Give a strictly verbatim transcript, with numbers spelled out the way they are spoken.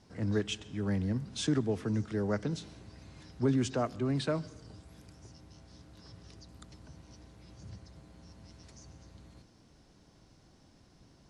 enriched uranium suitable for nuclear weapons. Will you stop doing so?